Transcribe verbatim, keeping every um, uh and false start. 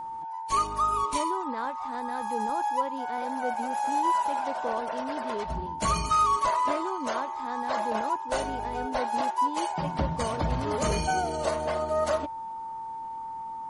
Hello Narthana, do not worry, I am with you, please take the call immediately. Hello Narthana, do not worry, I am with you, please take the call immediately.